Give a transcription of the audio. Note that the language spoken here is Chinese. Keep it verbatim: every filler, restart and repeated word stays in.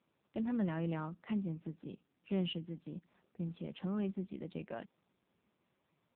跟他们聊一聊，看见自己，认识自己，并且成为自己的这个